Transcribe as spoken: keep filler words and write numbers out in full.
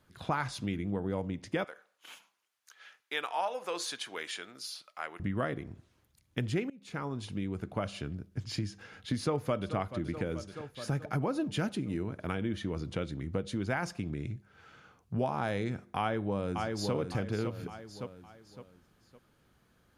class meeting where we all meet together. In all of those situations, I would be writing. And Jamie challenged me with a question, and she's she's so fun to so talk fun, to because so fun, so she's fun, like, so I wasn't judging you, and I knew she wasn't judging me, but she was asking me why I was, I was so attentive, I was, I was, so,